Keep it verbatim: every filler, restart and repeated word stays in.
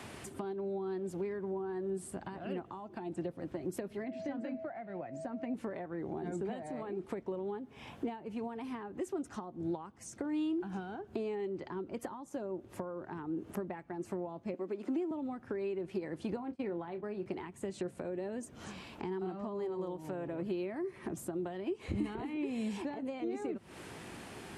fun ones, weird ones, uh, right. you know, all kinds of different things. So if you're interested something in for everyone, something for everyone. Okay. So that's one quick little one. Now, if you want to have, this one's called lock screen, uh-huh. and um, it's also for um, for backgrounds for wallpaper. But you can be a little more creative here. If you go into your library, you can access your photos, and I'm going to oh. pull in a little photo here of somebody. Nice. That's and then cute. You see.